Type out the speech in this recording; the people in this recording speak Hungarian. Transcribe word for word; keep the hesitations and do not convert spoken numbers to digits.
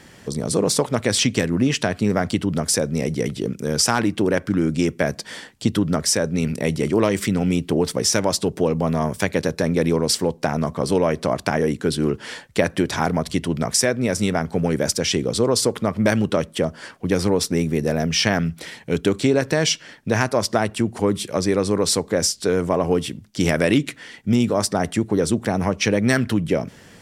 Az oroszoknak ez sikerül is, tehát nyilván ki tudnak szedni egy-egy szállító repülőgépet, ki tudnak szedni egy-egy olajfinomítót, vagy Szevasztopolban a Fekete-tengeri orosz flottának az olajtartályai közül kettőt-hármat ki tudnak szedni. Ez nyilván komoly veszteség az oroszoknak, bemutatja, hogy az orosz légvédelem sem tökéletes, de hát azt látjuk, hogy azért az oroszok ezt valahogy kiheverik, míg azt látjuk, hogy az ukrán hadsereg nem tudja